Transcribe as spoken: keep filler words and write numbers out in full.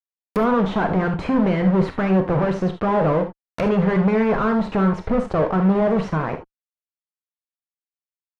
Ronald shot down two men who sprang at the horse's bridle, and he heard Mary Armstrong's pistol on the other side.